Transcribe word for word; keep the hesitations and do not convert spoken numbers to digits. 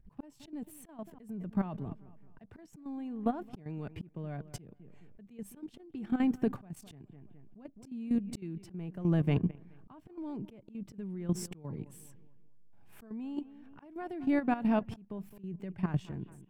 The question itself isn't the problem. I personally love hearing what people are up to, but the assumption behind the question, what do you do to make a living, often won't get you to the real stories. For me, I'd rather hear about how people feed their passions,